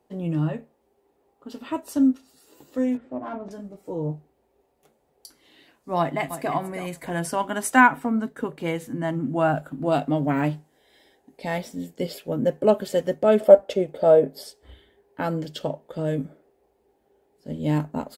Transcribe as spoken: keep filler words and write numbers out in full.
you know, because I've had some through from Amazon before. Right, let's right, get let's on with these colours. So I'm going to start from the cookies and then work work my way. Okay, so there's this one. They're, like I said, they both had two coats and the top coat. So yeah, that's